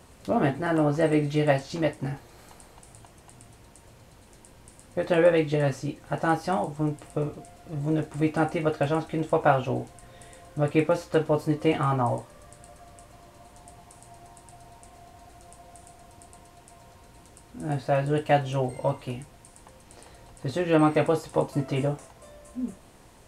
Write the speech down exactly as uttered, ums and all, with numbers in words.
Bon, maintenant, allons-y avec Jirachi maintenant. Faites un jeu avec Jirachi. Attention, vous ne, pouvez, vous ne pouvez tenter votre chance qu'une fois par jour. Ne manquez pas cette opportunité en or. Ça va durer quatre jours. Ok. C'est sûr que je ne manquerai pas cette opportunité-là.